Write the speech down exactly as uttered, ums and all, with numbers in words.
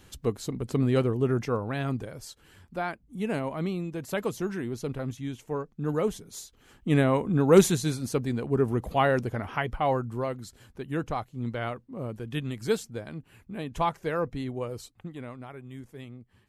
but some, but some of the other literature around this, that, you know, I mean, that psychosurgery was sometimes used for neurosis. You know, neurosis isn't something that would have required the kind of high-powered drugs that you're talking about uh, that didn't exist then. Talk therapy was, you know, not a new thing